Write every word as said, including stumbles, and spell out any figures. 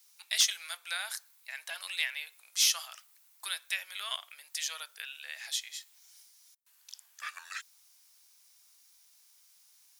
ايش المبلغ يعني تعال نقول يعني بالشهر كنت تعمله من تجارة الحشيش؟